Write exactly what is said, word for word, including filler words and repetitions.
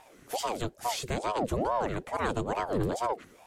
구시대적, 구시대적인 중국말로 표현하다 뭐라고 하는 거죠?